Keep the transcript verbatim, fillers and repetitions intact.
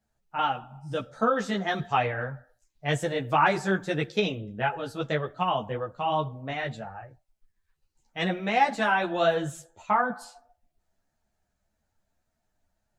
uh, the Persian Empire as an advisor to the king. That was what they were called. They were called magi. And a magi was part